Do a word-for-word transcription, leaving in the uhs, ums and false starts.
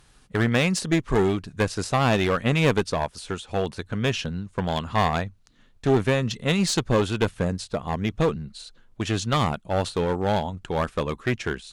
It remains to be proved that society or any of its officers holds a commission from on high to avenge any supposed offense to omnipotence, which is not also a wrong to our fellow creatures.